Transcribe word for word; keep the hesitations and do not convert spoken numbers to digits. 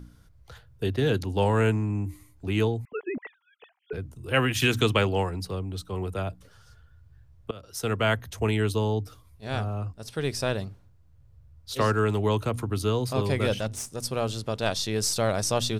They did. Lauren Leal. Every she just goes by Lauren, so I'm just going with that. But center back, twenty years old. Yeah, uh, that's pretty exciting. Starter is, in the World Cup for Brazil. So okay, that good. That's that's what I was just about to ask. She is start. I saw she